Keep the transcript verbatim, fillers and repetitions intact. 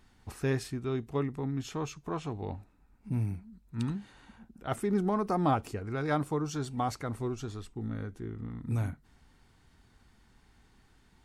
θέσει το υπόλοιπο μισό σου πρόσωπο. Mm. Mm? Αφήνεις μόνο τα μάτια. Δηλαδή αν φορούσες μάσκα, αν φορούσες ας πούμε... Την... Ναι.